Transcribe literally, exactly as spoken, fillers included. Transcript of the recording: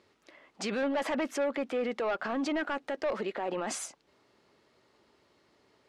自分が差別を受けているとは感じなかったと振り返ります。